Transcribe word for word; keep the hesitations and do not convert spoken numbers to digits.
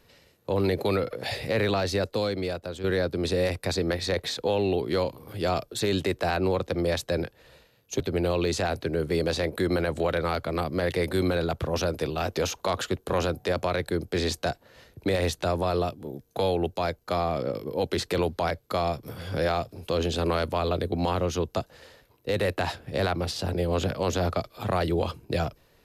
on niin kuin erilaisia toimia tämän syrjäytymisen ehkäisemiseksi ollut jo, ja silti tämä nuorten miesten sytyminen on lisääntynyt viimeisen kymmenen vuoden aikana melkein kymmenellä prosentilla. Että jos kaksikymmentä prosenttia parikymppisistä miehistä on vailla koulupaikkaa, opiskelupaikkaa ja toisin sanoen vailla niin kuin mahdollisuutta edetä elämässä, niin on se, on se aika rajua. Ja